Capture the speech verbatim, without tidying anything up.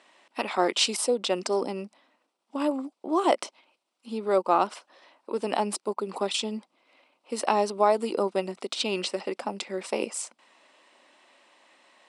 At heart, she's so gentle and... Why, what? He broke off, with an unspoken question, his eyes widely open at the change that had come to her face.